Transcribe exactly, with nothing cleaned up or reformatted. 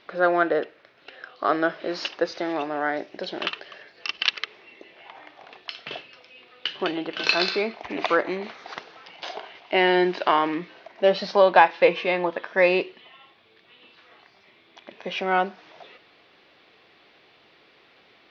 because I wanted it on the is the steering wheel on the right. It doesn't really. Went in a different country, in Britain, and um, there's this little guy fishing with a crate, a fishing rod.